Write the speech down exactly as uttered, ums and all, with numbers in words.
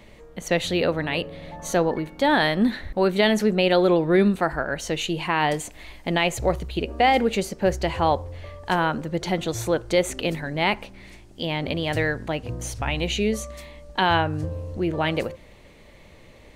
especially overnight. So what we've done, what we've done is we've made a little room for her. So she has a nice orthopedic bed, which is supposed to help um, the potential slip disc in her neck and any other like spine issues. Um, we lined it with